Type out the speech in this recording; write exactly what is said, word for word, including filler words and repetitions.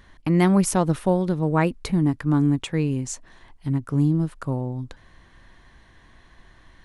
And then we saw the fold of a white tunic among the trees, and a gleam of gold.